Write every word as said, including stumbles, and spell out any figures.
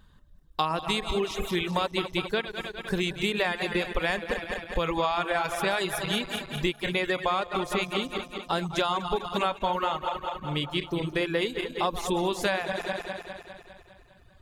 आदि पुरुष फिल्मा दी टिकट खरीदी लैने दे परैंत परिवार आसेआ इसगी दिक्खने दे बाद तुसें गी अंजाम भुगतना पौना। मिगी तुं'दे लेई अफसोस ऐ।